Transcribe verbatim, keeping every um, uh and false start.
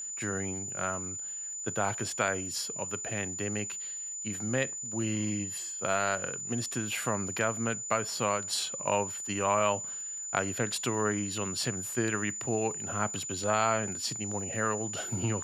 during um, the darkest days of the pandemic. You've met with uh, ministers from the government, both sides of the aisle. Uh, you've had stories on the seven thirty report, in Harper's Bazaar, in the Sydney Morning Herald, New York